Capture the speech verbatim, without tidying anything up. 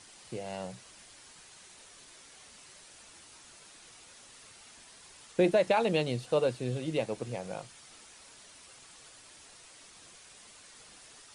点。所以在家里面你喝的其实是一点都不甜的。